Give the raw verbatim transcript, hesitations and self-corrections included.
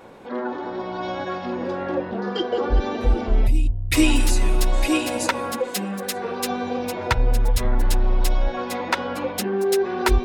Peace, peace.